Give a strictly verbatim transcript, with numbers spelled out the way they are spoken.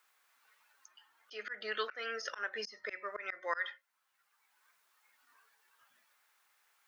Do you ever doodle things on a piece of paper when you're bored?